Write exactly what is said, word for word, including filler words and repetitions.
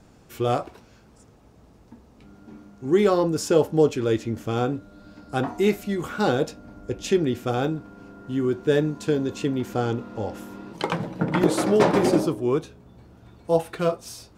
flap, rearm the self-modulating fan, and if you had a chimney fan, you would then turn the chimney fan off. Use small pieces of wood, offcuts